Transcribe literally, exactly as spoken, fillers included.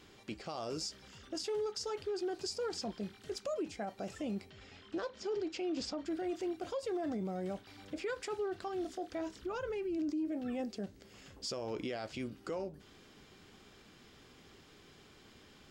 Because this room looks like it was meant to store something. It's booby-trapped, I think. Not to totally change the subject or anything, but how's your memory, Mario? If you have trouble recalling the full path, you ought to maybe leave and re-enter. So, yeah, if you go...